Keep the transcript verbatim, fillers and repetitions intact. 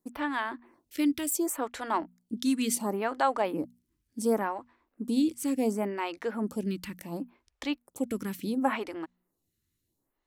बिथाङा फेन्तासी सावथुनाव गिबि सारियाव दावगायो, जेराव बि जागायजेननाय गोहोमफोरनि थाखाय ट्रिक फट'ग्राफी बाहायदोंमोन।